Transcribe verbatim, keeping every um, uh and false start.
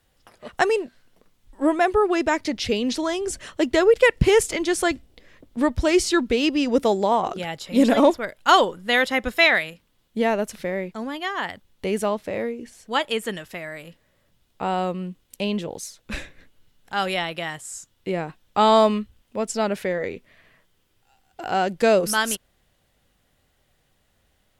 I mean, remember way back to changelings? Like, they would get pissed and just, like, replace your baby with a log. Yeah, changelings you know? were... Oh, they're a type of fairy. Yeah, that's a fairy. Oh, my God. They's all fairies. What isn't a fairy? Um, angels. Oh, yeah, I guess. Yeah. Um, what's not a fairy? Uh, ghosts. Mummy.